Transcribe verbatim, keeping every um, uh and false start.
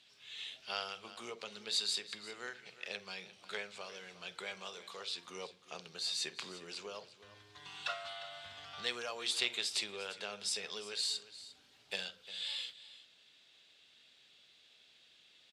uh, who grew up on the Mississippi River, and my grandfather and my grandmother, of course, who grew up on the Mississippi River as well. And they would always take us to uh, down to Saint Louis. Yeah.